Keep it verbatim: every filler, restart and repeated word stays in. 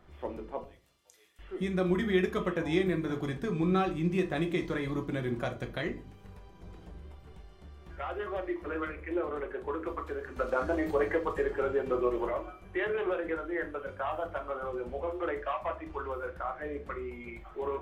from the public. இந்த முடிவு எடுக்கப்பட்டது ஏன் என்பது குறித்து முன்னாள் இந்திய தணிக்கை துறை உறுப்பினரின் கருத்துக்கள். ராஜீவ்காந்தி கொலை வழக்கில் அவர்களுக்கு கொடுக்கப்பட்டிருக்கின்ற தண்டனை குறைக்கப்பட்டிருக்கிறது என்பது ஒரு புறம், தேர்தல் வருகிறது என்பதற்காக தங்களது முகங்களை காப்பாற்றிக் கொள்வதற்காக இப்படி ஒரு